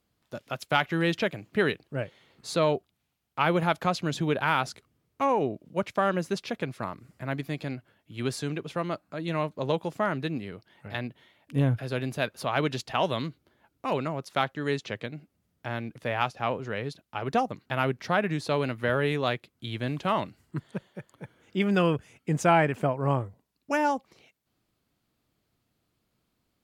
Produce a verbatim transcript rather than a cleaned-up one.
That, that's factory-raised chicken, period. Right. So I would have customers who would ask, oh, which farm is this chicken from? And I'd be thinking, you assumed it was from a, a you know a local farm, didn't you? Right. And yeah. as I didn't say, so I would just tell them, oh no, it's factory-raised chicken. And if they asked how it was raised, I would tell them, and I would try to do so in a very like even tone, even though inside it felt wrong. Well,